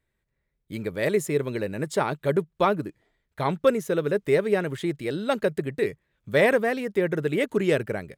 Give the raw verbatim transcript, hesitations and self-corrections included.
இங்க வேலை செய்றவங்கள நினைச்சா கடுப்பாகுது. கம்பெனி செலவுல தேவையான விஷயத்தையெல்லாம் கத்துக்கிட்டு வேற வேலைய தேடுறதுலயே குறியா இருக்கறாங்க.